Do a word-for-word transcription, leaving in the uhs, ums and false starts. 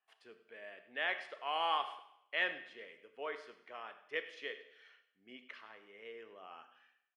to bed. Next off, M J, the voice of God, dipshit, Michaela.